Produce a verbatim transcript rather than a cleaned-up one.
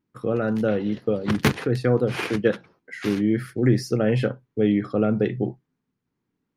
荷兰的一个已被撤销的市镇，属于弗里斯兰省，位于荷兰北部。